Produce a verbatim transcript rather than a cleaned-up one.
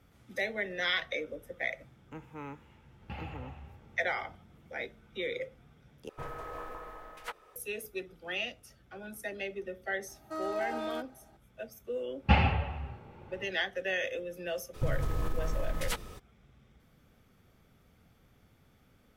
they were not able to pay. Mm-hmm. Mm-hmm. At all. Like, period. Yeah. Assist with rent, I want to say maybe the first four months of school. But then after that, it was no support whatsoever.